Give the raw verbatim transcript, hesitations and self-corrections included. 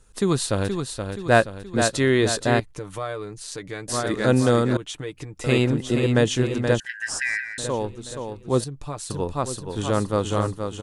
to assert, to assert that, that mysterious that act of violence against the unknown which may contain in a measure the death of the soul was impossible to Jean Valjean.